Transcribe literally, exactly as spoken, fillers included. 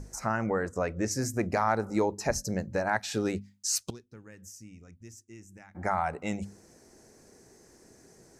time where it's like, this is the God of the Old Testament that actually split the Red Sea. Like, this is that God. And